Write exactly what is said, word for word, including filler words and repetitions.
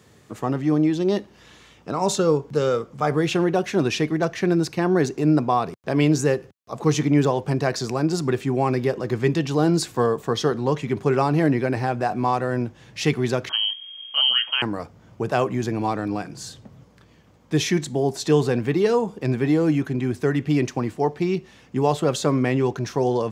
in front of you when using it. And also the vibration reduction or the shake reduction in this camera is in the body. That means that, of course, you can use all of Pentax's lenses, but if you want to get like a vintage lens for, for a certain look, you can put it on here and you're going to have that modern shake reduction camera without using a modern lens. This shoots both stills and video. In the video, you can do thirty P and twenty-four P. You also have some manual control of